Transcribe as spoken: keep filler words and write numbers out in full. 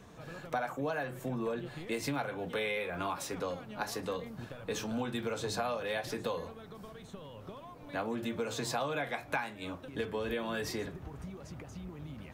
para jugar al fútbol y encima recupera, no, hace todo, hace todo. Es un multiprocesador, eh, hace todo. La multiprocesadora Castaño, le podríamos decir.